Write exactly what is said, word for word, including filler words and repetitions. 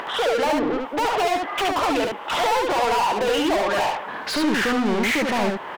虽然那些住客也抽走了，没有了。所以说您是在